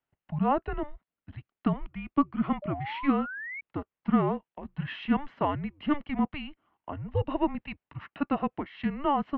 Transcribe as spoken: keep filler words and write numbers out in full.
पुरातनं रिक्तं दीपगृहं प्रविश्य तत्र अदृश्यं सान्निध्यं किमपि अन्वभवमिति पृष्ठतः पश्यन् आसम्।